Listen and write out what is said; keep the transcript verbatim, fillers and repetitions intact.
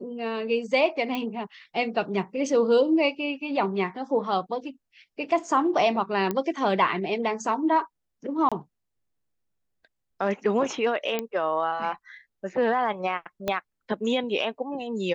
uh, Gen Z, cho nên uh, em cập nhật cái xu hướng, cái cái cái dòng nhạc nó phù hợp với cái cái cách sống của em, hoặc là với cái thời đại mà em đang sống đó, đúng không? Ờ, đúng rồi chị ơi, em kiểu uh, thực sự ra là nhạc nhạc thập niên thì em cũng nghe nhiều,